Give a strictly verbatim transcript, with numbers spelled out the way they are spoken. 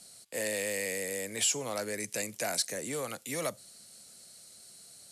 eh, nessuno ha la verità in tasca. Io, io la